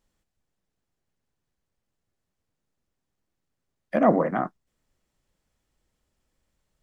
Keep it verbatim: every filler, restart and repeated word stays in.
Era buena.